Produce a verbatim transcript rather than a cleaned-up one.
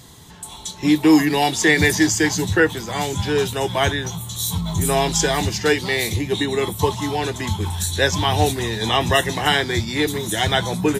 he do, you know what I'm saying? That's his sexual preference. I don't judge nobody. You know what I'm saying? I'm a straight man. He can be whatever the fuck he want to be, but that's my homie, and I'm rocking behind that. You hear me? Y'all not gonna bully